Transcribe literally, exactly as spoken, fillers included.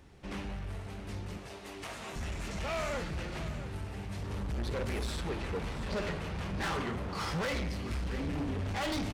There's gotta be a switch, but click it. Now you're crazy.